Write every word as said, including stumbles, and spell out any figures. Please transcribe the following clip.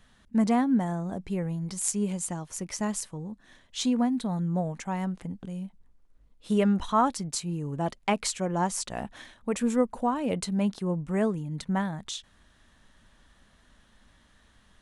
Madame Mel appearing to see herself successful, she went on more triumphantly. He imparted to you that extra luster which was required to make you a brilliant match.